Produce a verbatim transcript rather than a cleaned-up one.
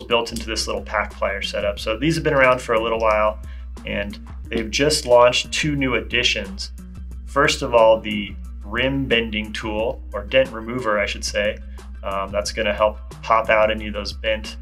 built into this little pack plier setup. So these have been around for a little while, and they've just launched two new additions. First of all, the rim bending tool, or dent remover I should say. Um, that's going to help pop out any of those bent